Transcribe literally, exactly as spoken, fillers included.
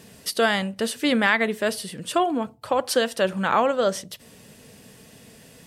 Historien, da Sofie mærker de første symptomer, kort tid efter, at hun har afleveret sit